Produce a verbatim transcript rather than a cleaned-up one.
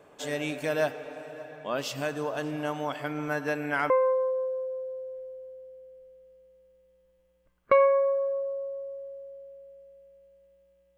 شريك له وأشهد أن محمدًا عبده